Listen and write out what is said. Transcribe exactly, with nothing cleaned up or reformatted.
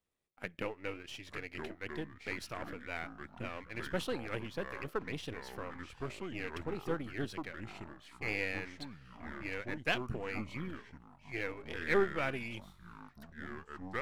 I don't know that she's going to get convicted based off of that. Um, and especially, like you said, the information is from, you know, twenty, thirty years ago. And, you know, at that point, you, you know, everybody...